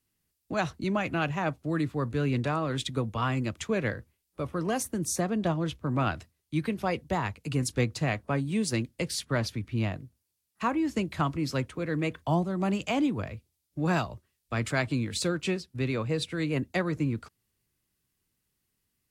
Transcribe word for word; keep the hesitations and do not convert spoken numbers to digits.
Well, you might not have forty-four billion dollars to go buying up Twitter, but for less than seven dollars per month, you can fight back against big tech by using ExpressVPN. How do you think companies like Twitter make all their money anyway? Well, by tracking your searches, video history, and everything you click.